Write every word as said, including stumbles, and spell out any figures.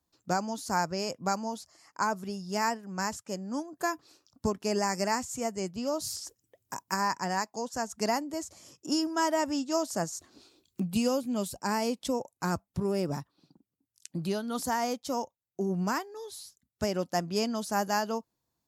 Vamos a ver, vamos a brillar más que nunca, porque la gracia de Dios hará cosas grandes y maravillosas. Dios nos ha hecho a prueba. Dios nos ha hecho humanos, pero también nos ha dado